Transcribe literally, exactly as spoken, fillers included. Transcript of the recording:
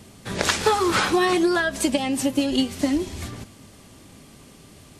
Oh, why, I'd love to dance with you, Ethan.